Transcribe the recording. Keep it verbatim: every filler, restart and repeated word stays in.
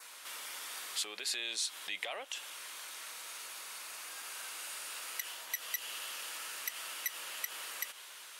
So this is the Garrett.